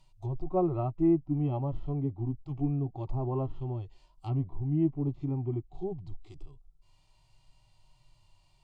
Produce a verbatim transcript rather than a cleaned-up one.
গতকাল রাতে তুমি আমার সঙ্গে গুরুত্বপূর্ণ কথা বলার সময় আমি ঘুমিয়ে পড়েছিলাম বলে খুব দুঃখিত।